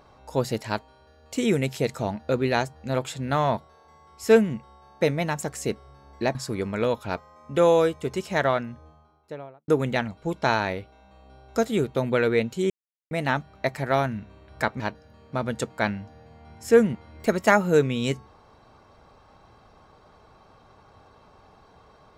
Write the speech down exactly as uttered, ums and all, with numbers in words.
โคเซทัสที่อยู่ในเขตของเออร์บิลัสนรกชั้นนอกซึ่งเป็นแม่น้ำศักดิ์สิทธิ์และสู่ยมโลกครับโดยจุดที่แครอนจะรอรับดวงวิญญาณของผู้ตายก็จะอยู่ตรงบริเวณที่แม่น้ำแอคารอนกับทัดมาบรรจบกันซึ่งเทพเจ้าเฮอร์มีส